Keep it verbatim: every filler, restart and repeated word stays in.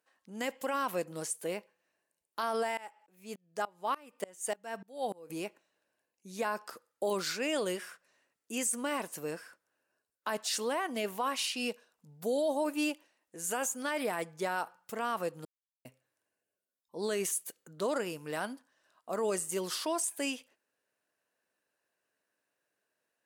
неправедності, але віддавайте себе Богові, як ожилих із мертвих, а члени ваші Богові за знаряддя праведності. Лист до Римлян, розділ шостий,